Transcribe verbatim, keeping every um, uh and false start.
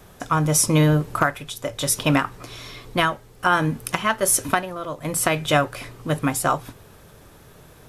on this new cartridge that just came out. Now, um, I have this funny little inside joke with myself.